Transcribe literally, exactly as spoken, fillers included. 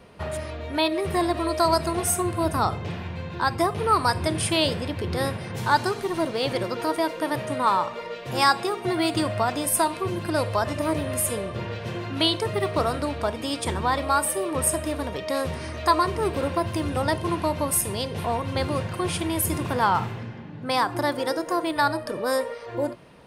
මෙන්න තලබුණු තවත් උණුසුම් පුවතක්. අධ්‍යාපන අමාත්‍යාංශයේ ඉදිරිපිට අද පෙරවරුවේ විරෝධතාවයක් පැවැත්වුණා. ඒ අධ්‍යාපනවේදී උපාධිය සම්පූර්ණ කළ උපාධිධාරීන් විසින් මීට පෙර පොරොන්දු පරිදි ජනවාරි මාසයේ මුල් සතිය වන විට තමන්ට ගුරුපත්වීම් නොලැබුණු බව පවසමින් ඔවුන් මෙම උද්ඝෝෂණය සිදු කළා. මේ අතර විරෝධතාවයෙන් අනතුරුව